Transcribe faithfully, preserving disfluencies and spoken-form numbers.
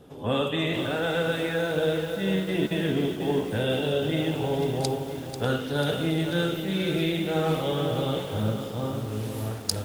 وبآيات القرآن هم فسائل فينا